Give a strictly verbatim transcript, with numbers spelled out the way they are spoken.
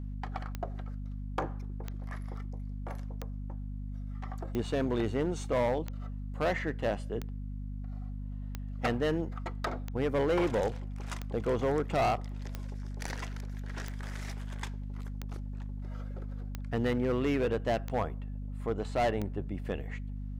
The assembly is installed, pressure tested, and then we have a label that goes over top, and then you'll leave it at that point for the siding to be finished.